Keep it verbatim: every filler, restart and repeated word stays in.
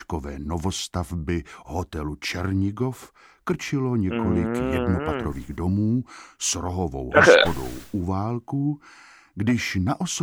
špičkové novostavby hotelu Černigov krčilo několik mm. jednopatrových domů s rohovou hospodou u válku, když na osobě